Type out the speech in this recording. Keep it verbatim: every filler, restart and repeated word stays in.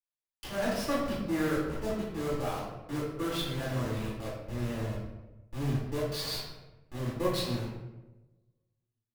I'd like to hear, I'd like to hear about your first memory of reading, reading books, reading books and